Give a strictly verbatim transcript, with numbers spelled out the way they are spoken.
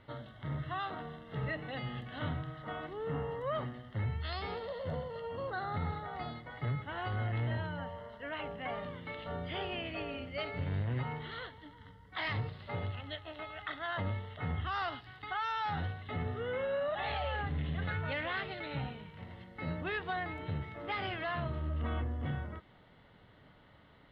Right there. Take it easy. You're rocking me. We're on steady road.